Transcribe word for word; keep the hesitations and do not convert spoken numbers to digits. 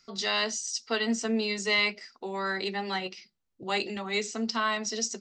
just put in some music or even like white noise sometimes. It just